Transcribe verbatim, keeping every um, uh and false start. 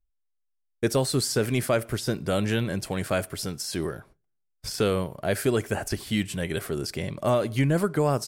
It's also seventy-five percent dungeon and twenty-five percent sewer. So I feel like that's a huge negative for this game. Uh, you never go out.